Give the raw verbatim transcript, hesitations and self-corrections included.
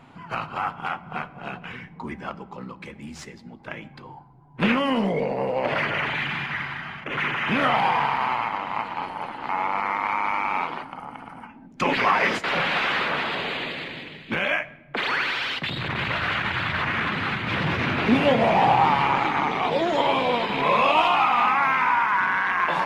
Cuidado con lo que dices, Mutaito. ¡No! ¡Toma esto! ¿Eh?